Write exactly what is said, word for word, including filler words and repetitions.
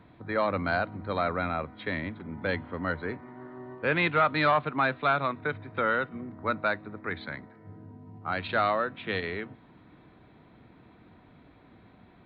at the automat until I ran out of change and begged for mercy. Then he dropped me off at my flat on fifty-third and went back to the precinct. I showered, shaved,